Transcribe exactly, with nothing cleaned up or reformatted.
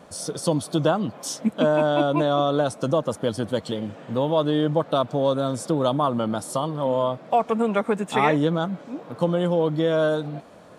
som student eh, när jag läste dataspelsutveckling. Då var det ju borta på den stora Malmömässan. Och... arton sjuttiotre? Jajamän. Jag kommer ihåg... Eh,